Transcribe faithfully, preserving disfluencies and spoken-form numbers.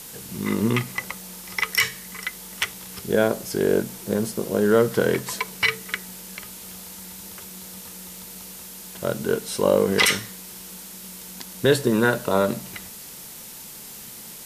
Mm-hmm. Yeah, see, it instantly rotates. I'd do it slow here. Missed him that time.